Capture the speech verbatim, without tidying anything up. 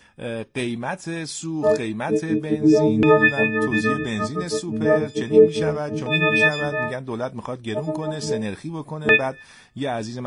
قیمت سوخت، قیمت بنزین، نمیدونم توزیع بنزین سوپر چنین میشود چنین میشود، میگن دولت میخواد گرون کنه، سنرخی بکنه. بعد یه عزیز